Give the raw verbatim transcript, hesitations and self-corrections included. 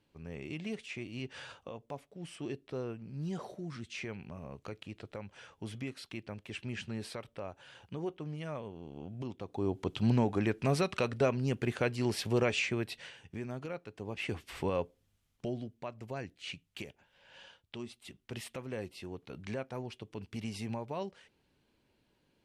и легче, и по вкусу это не хуже, чем какие-то там узбекские там кишмишные сорта. Но вот у меня был такой опыт много лет назад, когда мне приходилось выращивать виноград, это вообще в полуподвальчике. То есть, представляете, вот для того, чтобы он перезимовал,